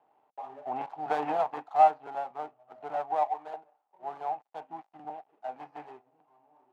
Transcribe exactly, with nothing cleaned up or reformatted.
On y trouve d'ailleurs des traces de la, de la voie romaine reliant Château-Chinon à Vézelay.